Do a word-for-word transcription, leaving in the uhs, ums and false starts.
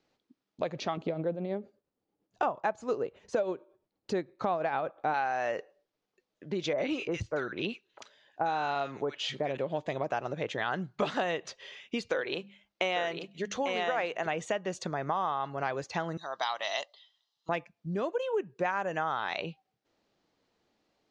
Like a chunk younger than you? Oh, absolutely. So to call it out, uh, B J is thirty, um, which we got to do a whole thing about that on the Patreon, but he's thirty. And thirty. You're totally and, right. And I said this to my mom when I was telling her about it. Like, nobody would bat an eye